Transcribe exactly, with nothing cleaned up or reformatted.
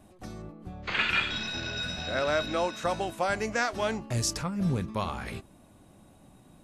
I'll have no trouble finding that one. As time went by,